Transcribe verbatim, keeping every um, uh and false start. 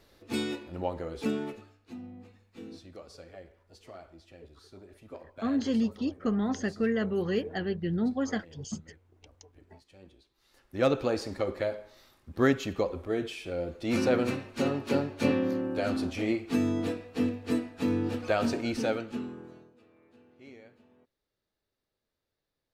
And then one goes. So you got to say, hey, let's try out these changes. So that if you got a band, Angeliki commence à collaborer avec de nombreux artistes. The other place in Coquette, bridge, you've got the bridge, uh, D seven, dun, dun, dun, down to G, down to E seven.